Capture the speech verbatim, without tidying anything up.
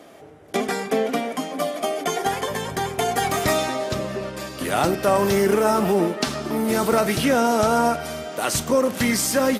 Κι αν τα όνειρά μου μια βραδιά τα σκόρπισα